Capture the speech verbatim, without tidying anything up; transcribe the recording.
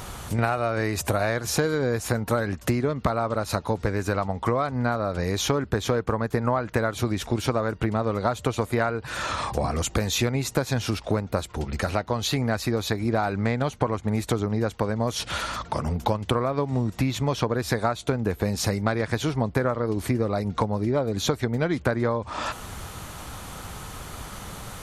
Nada de distraerse, de centrar el tiro en palabras a COPE desde la Moncloa, nada de eso. El P S O E promete no alterar su discurso de haber primado el gasto social o a los pensionistas en sus cuentas públicas. La consigna ha sido seguida al menos por los ministros de Unidas Podemos con un controlado mutismo sobre ese gasto en defensa, y María Jesús Montero ha reducido la incomodidad del socio minoritario